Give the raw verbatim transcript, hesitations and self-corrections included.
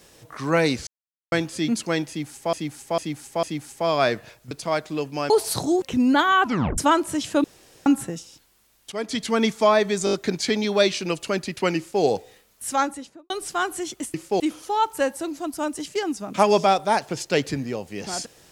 Grace twenty twenty-five, the title of my Ausruf Gnade zwanzig fünfundzwanzig. twenty twenty-five is a continuation of twenty twenty-four. zwanzig fünfundzwanzig ist die Fortsetzung von zwanzig vierundzwanzig. How about that for stating the obvious?